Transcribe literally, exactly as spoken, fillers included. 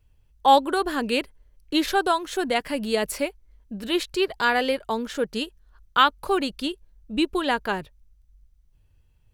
অগ্রভাগের ঈষদংশ দেখা গিয়াছে, দৃষ্টির আড়ালের অংশটি আক্ষরিকই বিপুলাকার।